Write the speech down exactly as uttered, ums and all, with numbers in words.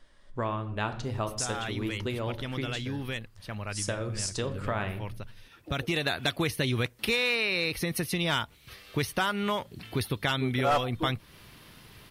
Wrong not to help such a weakly old creature. Dalla Juve, siamo Radio so, still crying. Forza. Partire da, da questa Juve. Che sensazioni ha quest'anno, questo cambio in panchina?